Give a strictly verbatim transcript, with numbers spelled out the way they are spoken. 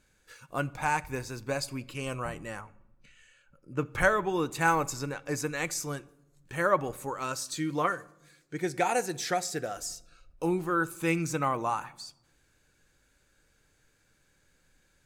unpack this as best we can right now. The parable of the talents is an, is an excellent parable for us to learn because God has entrusted us over things in our lives.